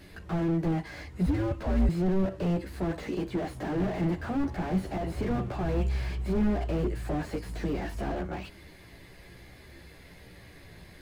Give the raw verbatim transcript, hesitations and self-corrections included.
on the zero point zero eight four three eight U S dollar and the current price at zero point zero eight four six three U S dollar right.